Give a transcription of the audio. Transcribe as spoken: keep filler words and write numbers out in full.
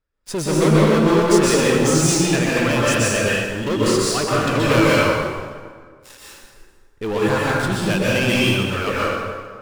Says the moon looks at it and sees at a glance that it looks like a dodo. It will have to keep that name of dodo.